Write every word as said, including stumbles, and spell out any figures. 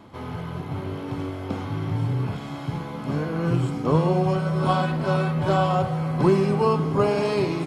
There's no one like our God, we will praise.